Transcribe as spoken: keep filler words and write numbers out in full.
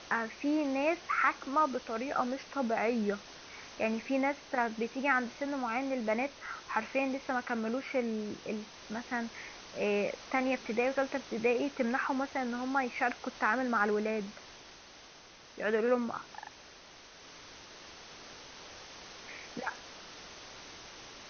آه، في ناس حاكمة بطريقة مش طبيعية. يعني في ناس بتيجي عند سن معين للبنات حرفيا لسه ما كملوش ال... ال... مثلا آه، تانية ابتدائي وتالتة ابتدائي، تمنحهم مثلا ان هم يشاركوا التعامل مع الولاد. يقعدوا يقولوا لهم لا.